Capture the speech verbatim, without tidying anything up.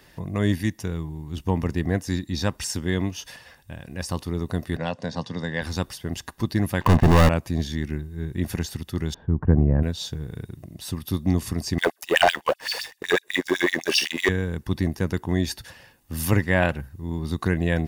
Não evita os bombardeamentos e, e já percebemos, uh, nesta altura do campeonato, nesta altura da guerra, já percebemos que Putin vai continuar a atingir uh, infraestruturas ucranianas, uh, sobretudo no fornecimento de água uh, e de energia. Putin tenta com isto vergar os ucranianos